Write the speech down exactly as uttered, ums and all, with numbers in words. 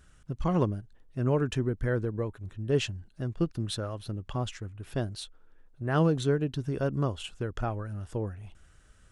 The Parliament, in order to repair their broken condition and put themselves in a posture of defense, now exerted to the utmost their power and authority.